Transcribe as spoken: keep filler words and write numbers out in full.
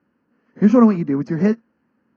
Here's what I want you to do with your hit.